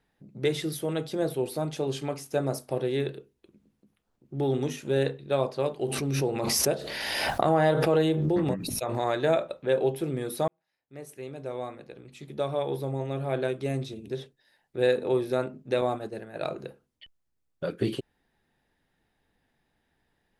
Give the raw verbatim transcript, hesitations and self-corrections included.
beş yıl sonra kime sorsan çalışmak istemez. Parayı bulmuş ve rahat rahat oturmuş olmak ister. Ama eğer parayı Hı hı. bulmamışsam hala ve oturmuyorsam mesleğime devam ederim. Çünkü daha o zamanlar hala gencimdir ve o yüzden devam ederim herhalde. Ya peki